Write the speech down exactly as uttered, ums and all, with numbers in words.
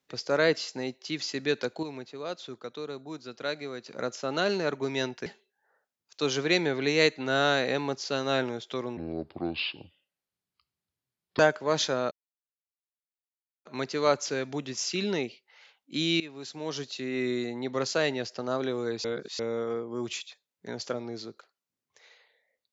Постарайтесь найти в себе такую мотивацию, которая будет затрагивать рациональные аргументы, в то же время влиять на эмоциональную сторону. Вопроса. Так ваша мотивация будет сильной, и вы сможете, не бросая, не останавливаясь, э, выучить иностранный язык.